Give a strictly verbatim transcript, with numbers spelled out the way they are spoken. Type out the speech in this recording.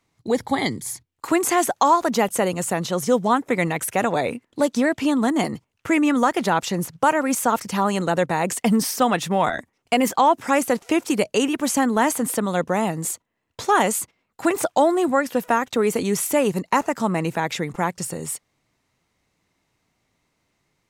with Quince. Quince has all the jet-setting essentials you'll want for your next getaway, like European linen, premium luggage options, buttery soft Italian leather bags, and so much more. And is all priced at fifty to eighty percent less than similar brands. Plus, Quince only works with factories that use safe and ethical manufacturing practices.